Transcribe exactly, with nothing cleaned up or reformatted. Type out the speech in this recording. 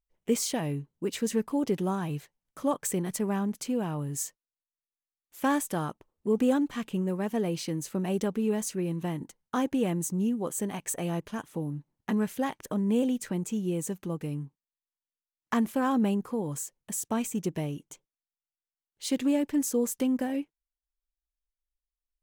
This show, which was recorded live, clocks in at around two hours. First up, we'll be unpacking the revelations from A W S reInvent, I B M's new Watson X A I platform, and reflect on nearly twenty years of blogging. And for our main course, a spicy debate. Should we open source Dingo?